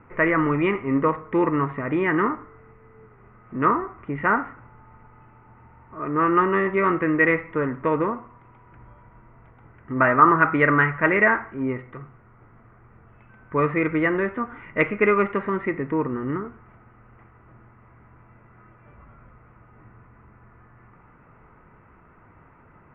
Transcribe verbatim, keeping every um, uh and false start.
estaría muy bien, en dos turnos se haría, ¿no? ¿No? Quizás. No, no, no llego a entender esto del todo. Vale, vamos a pillar más escalera y esto. ¿Puedo seguir pillando esto? Es que creo que estos son siete turnos, ¿no?